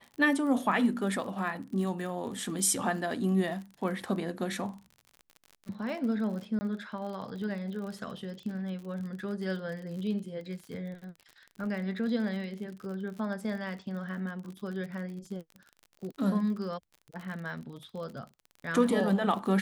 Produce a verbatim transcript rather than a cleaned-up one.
那就是华语歌手的话，你有没有什么喜欢的音乐或者是特别的歌手？华语歌手我听的都超老的，就感觉就是我小学听的那一波，什么周杰伦、林俊杰这些人。然后感觉周杰伦有一些歌，就是放到现在听都还蛮不错，就是他的一些古风歌还蛮不错的。然后周杰伦的老歌